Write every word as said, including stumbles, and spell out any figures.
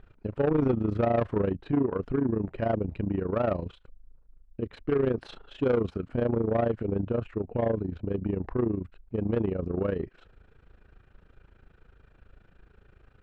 If only the desire for a two or three room cabin can be aroused, experience shows that family life and industrial qualities may be improved in many other ways.